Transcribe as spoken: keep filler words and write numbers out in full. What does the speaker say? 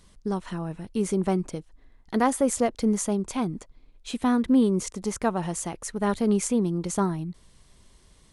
Love, however, is inventive, and as they slept in the same tent, she found means to discover her sex without any seeming design.